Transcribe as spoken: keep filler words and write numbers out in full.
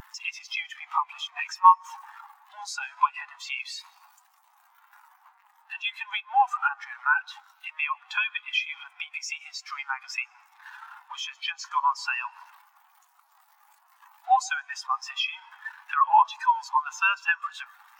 It is due to be published next month, also by Head of Zeus. And you can read more from Andrew and Matt in the October issue of B B C History magazine, which has just gone on sale. Also in this month's issue, there are articles on the first emperors of